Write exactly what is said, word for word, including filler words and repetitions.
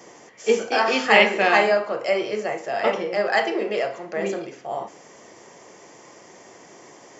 It's it is high, nicer. higher quality and it is nicer. Okay. And, and I think we made a comparison we, before.